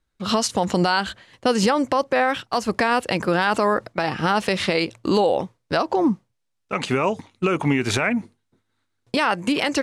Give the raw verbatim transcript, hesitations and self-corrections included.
De gast van vandaag, dat is Jan Padberg, advocaat en curator bij H V G Law. Welkom. Dankjewel. Leuk om hier te zijn. Ja, die